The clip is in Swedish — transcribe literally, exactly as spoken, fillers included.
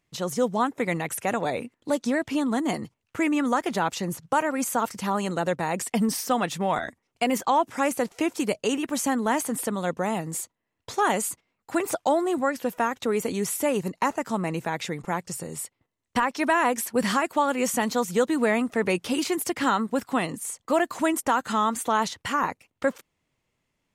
you'll want for your next getaway, like European linen, premium luggage options, buttery soft Italian leather bags, and so much more. And is all priced at fifty to eighty percent less than similar brands. Plus, Quince only works with factories that use safe and ethical manufacturing practices. Pack your bags with high-quality essentials you'll be wearing for vacations to come with Quince. Go to quince dot com slash pack for